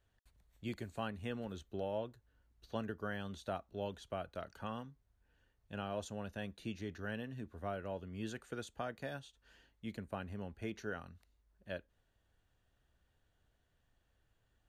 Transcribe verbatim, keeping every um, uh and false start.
You can find him on his blog, plundergrounds dot blogspot dot com. And I also want to thank T J Drennan, who provided all the music for this podcast. You can find him on Patreon at